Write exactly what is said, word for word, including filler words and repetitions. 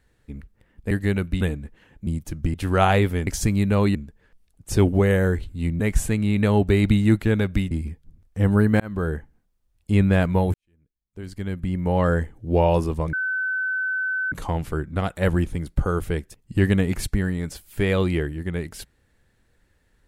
You're going to be in, need to be driving. Next thing you know, you to where you, next thing you know, baby, you're going to be. And remember, in that motion, there's going to be more walls of uncomfort. Not everything's perfect. You're going to experience failure. You're going to experience